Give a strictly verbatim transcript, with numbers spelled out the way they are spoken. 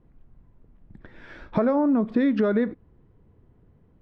حالا اون نکته جالب